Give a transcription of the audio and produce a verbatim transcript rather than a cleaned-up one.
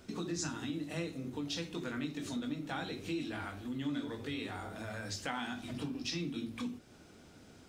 L'ecodesign è un concetto veramente fondamentale che l'Unione Europea eh, sta introducendo in tutti